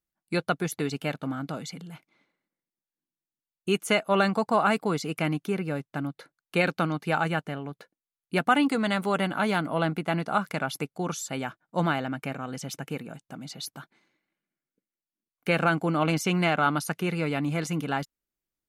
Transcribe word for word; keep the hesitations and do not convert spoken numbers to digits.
jotta pystyisi kertomaan toisille. Itse olen koko aikuisikäni kirjoittanut, kertonut ja ajatellut, ja parinkymmenen vuoden ajan olen pitänyt ahkerasti kursseja omaelämäkerrallisesta kirjoittamisesta. Kerran kun olin signeeraamassa kirjojani helsinkiläisessä